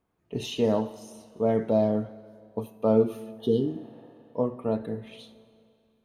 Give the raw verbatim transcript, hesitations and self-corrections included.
The shelves were bare of both jam or crackers.